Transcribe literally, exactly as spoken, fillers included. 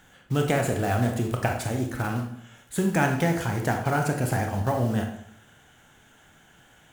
เมื่อแก้เสร็จแล้วเนี่ยจึงประกาศใช้อีกครั้งซึ่งการแก้ไขจากพระราชกระแสของพระองค์เนี่ย